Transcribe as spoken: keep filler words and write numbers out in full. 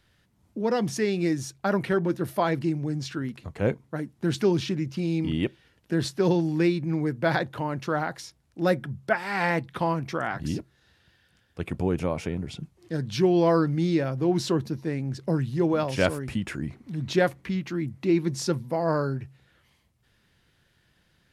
What I'm saying is I don't care about their five-game win streak. Okay. Right? They're still a shitty team. Yep. They're still laden with bad contracts. Like bad contracts. Yep. Like your boy Josh Anderson. Yeah, Joel Armia, those sorts of things. Or Yoel, Jeff sorry. Petrie. Jeff Petrie, David Savard.